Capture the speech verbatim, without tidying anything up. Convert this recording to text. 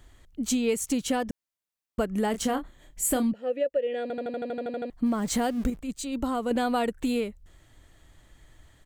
जी.एस.टी.च्या बदलाच्या संभाव्य परिणामामुळे माझ्यात भीतीची भावना वाढतेय.